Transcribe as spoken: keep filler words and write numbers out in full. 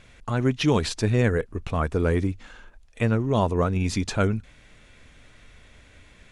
"I rejoice to hear it," replied the lady, in a rather uneasy tone.